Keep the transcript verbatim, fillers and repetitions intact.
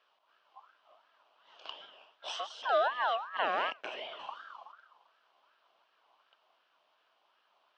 Счастливый трек.